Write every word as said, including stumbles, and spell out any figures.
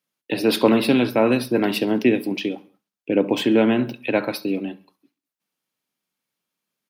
Es desconeixen les dades de naixement i defunció, però possiblement era castellonenc.